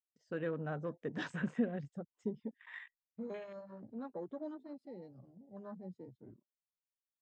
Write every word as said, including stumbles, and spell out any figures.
それをなぞって出させられたっていう。へえ、なんか男の先生なの？女の先生？それは。